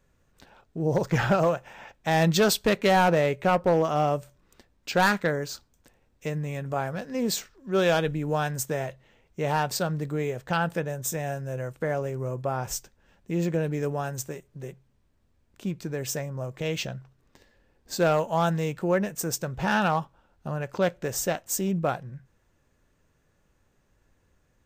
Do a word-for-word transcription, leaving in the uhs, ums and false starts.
we'll go and just pick out a couple of trackers in the environment. And these really ought to be ones that you have some degree of confidence in, that are fairly robust. These are going to be the ones that, that keep to their same location. So on the coordinate system panel, I'm going to click the Set Seed button.